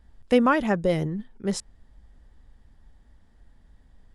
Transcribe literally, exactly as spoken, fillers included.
They might have been, Miss